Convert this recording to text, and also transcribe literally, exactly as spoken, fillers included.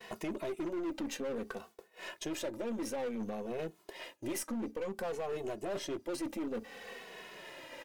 a tým aj imunitu človeka. Čo je však veľmi zaujímavé, výskumy preukázali na ďalšie pozitívne